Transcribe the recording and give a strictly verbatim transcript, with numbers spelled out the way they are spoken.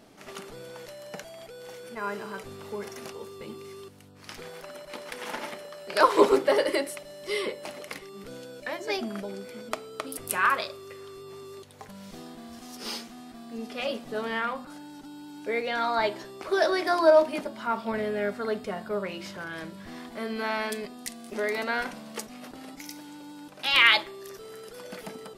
Now I know how the poor people think. No, that it's... That's like... We got it. Okay, so now we're gonna like put like a little piece of popcorn in there for like decoration. And then we're gonna add